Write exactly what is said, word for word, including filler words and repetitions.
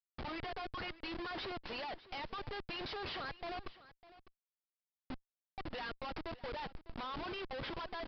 কুড়ি টাকা করে তিন মাসের রিয়াজ একত্রে তিনশো সাতান্ন গ্রাম পথের প্রধান মামনি বসুমাতার